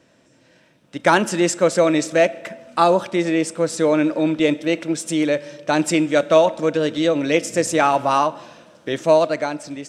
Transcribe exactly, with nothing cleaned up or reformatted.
Die ganze Diskussion ist weg, auch diese Diskussionen um die Entwicklungsziele. Dann sind wir dort, wo die Regierung letztes Jahr war, bevor der ganzen Diskussion